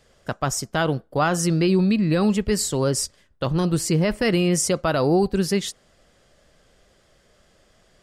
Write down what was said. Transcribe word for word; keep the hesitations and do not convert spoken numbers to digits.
capacitaram quase meio milhão de pessoas, tornando-se referência para outros estados.